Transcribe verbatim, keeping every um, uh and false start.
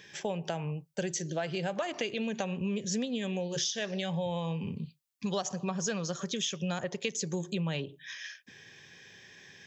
фон там тридцять два гігабайти, і ми там змінюємо лише в нього, власник магазину захотів, щоб на етикетці був імей.